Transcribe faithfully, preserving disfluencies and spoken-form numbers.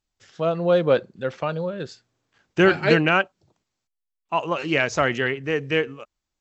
fun way, but they're finding ways. They're I, they're I, not. Oh, yeah, sorry, Jerry. They're, they're